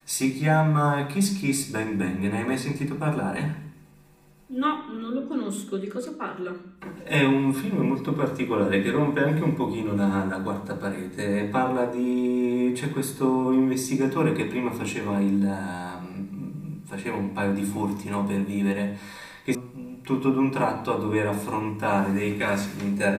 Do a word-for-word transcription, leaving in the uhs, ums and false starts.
Si chiama Kiss Kiss Bang Bang, ne hai mai sentito parlare? No, non lo conosco, di cosa parla? È un film molto particolare che rompe anche un pochino la, la quarta parete. Parla di... c'è questo investigatore che prima faceva il... ehm, faceva un paio di furti, no, per vivere, che tutto d'un tratto a dover affrontare dei casi all'interno